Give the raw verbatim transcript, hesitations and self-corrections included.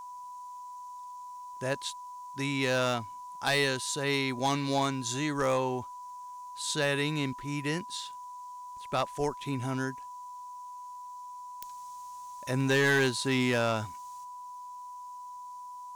That's the uh, I S A one ten setting impedance. It's about fourteen hundred. And there is the uh,